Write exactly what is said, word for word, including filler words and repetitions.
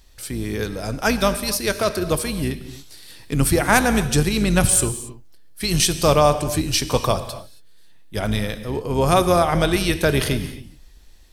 في الآن. أيضا في سياقات إضافية إنه في عالم الجريمة نفسه في انشطارات وفي انشقاقات، يعني وهذا عملية تاريخية.